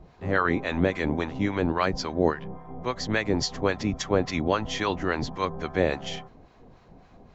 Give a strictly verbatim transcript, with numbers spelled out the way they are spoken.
Harry and Meghan win Human Rights Award, books Meghan's twenty twenty-one children's book The Bench.